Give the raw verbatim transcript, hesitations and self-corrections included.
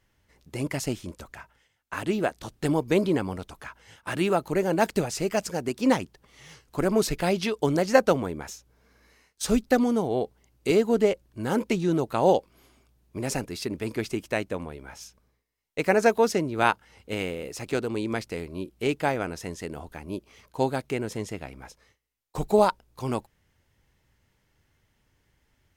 電化製品とか、あるいはとっても便利なものとか、あるいはこれがなくては生活ができないと。これはもう世界中同じだと思います。そういったものを英語で何て言うのかを皆さんと一緒に勉強していきたいと思います。え金沢高専には、えー、先ほども言いましたように英会話の先生の他に工学系の先生がいます。ここはこの